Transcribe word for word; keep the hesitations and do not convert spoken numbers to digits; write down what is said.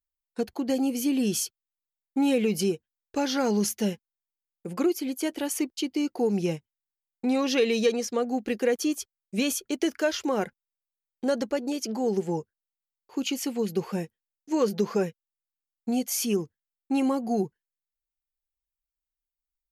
Откуда они взялись? Нелюди, пожалуйста. В грудь летят рассыпчатые комья. Неужели я не смогу прекратить весь этот кошмар? Надо поднять голову. Хочется воздуха. Воздуха. Нет сил. Не могу.